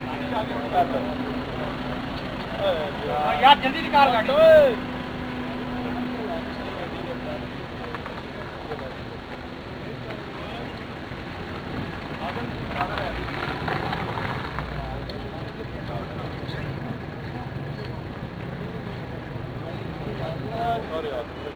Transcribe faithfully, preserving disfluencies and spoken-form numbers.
यार जल्दी निकाल गाड़ी।